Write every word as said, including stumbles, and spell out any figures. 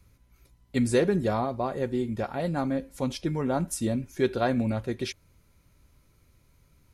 Im selben Jahr war er wegen der Einnahme von Stimulantien für drei Monate gesperrt.